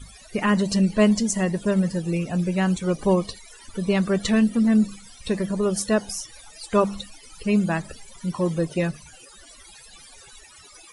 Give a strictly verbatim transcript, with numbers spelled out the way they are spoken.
The adjutant bent his head affirmatively and began to report, but the Emperor turned from him, took a couple of steps, stopped, came back, and called Berthier.